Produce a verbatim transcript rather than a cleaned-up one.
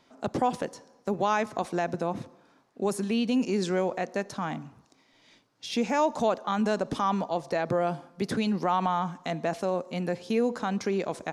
a prophet, the wife of Lapidoth, was leading Israel at that time. She held court under the palm of Deborah between Ramah and Bethel in the hill country of